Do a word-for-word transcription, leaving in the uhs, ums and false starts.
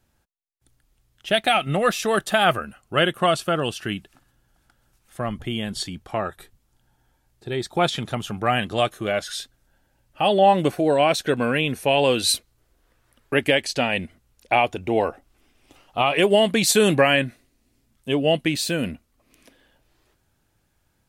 Check out North Shore Tavern, right across Federal Street from P N C Park. Today's question comes from Brian Gluck, who asks, how long before Oscar Marin follows Rick Eckstein out the door? Uh, it won't be soon, Brian. It won't be soon.